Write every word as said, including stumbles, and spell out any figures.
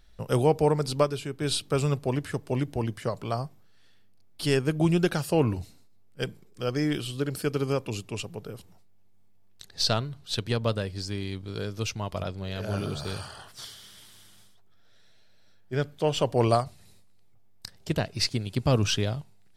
Εγώ απορώ με τις μπάντες οι οποίες παίζουν πολύ πιο, πολύ, πολύ πιο απλά και δεν κουνιούνται καθόλου. Ε, δηλαδή στο Dream Theater δεν θα το ζητούσα ποτέ αυτό. Σαν, σε ποια μπάντα έχεις δει, δώσουμε ένα παράδειγμα για να uh, είναι τόσα πολλά. Κοίτα, η σκηνική παρουσία